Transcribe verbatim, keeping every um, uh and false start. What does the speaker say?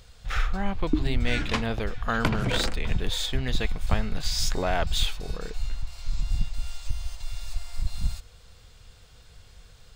probably make another armor stand as soon as I can find the slabs for it.